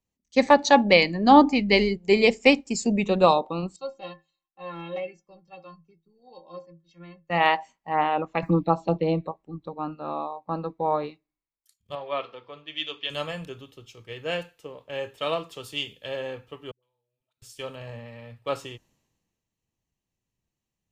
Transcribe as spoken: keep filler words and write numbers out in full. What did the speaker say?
che faccia bene, noti del- degli effetti subito dopo. Non so se eh, l'hai riscontrato anche tu o semplicemente eh, lo fai come passatempo, appunto, quando, quando puoi. No, guarda, condivido pienamente tutto ciò che hai detto e tra l'altro sì, è proprio una questione quasi